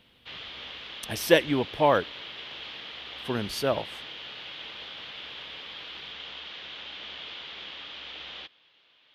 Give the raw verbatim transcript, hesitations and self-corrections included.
has set you apart for himself.